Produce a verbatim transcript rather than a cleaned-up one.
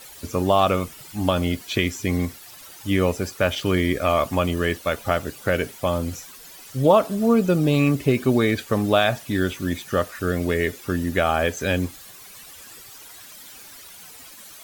There's a lot of money chasing yields, especially uh, money raised by private credit funds. What were the main takeaways from last year's restructuring wave for you guys? And